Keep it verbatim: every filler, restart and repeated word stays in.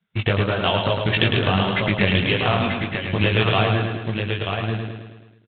sich darüber hinaus auf bestimmte Warnungen spezialisiert haben. Und Level drei und Level drei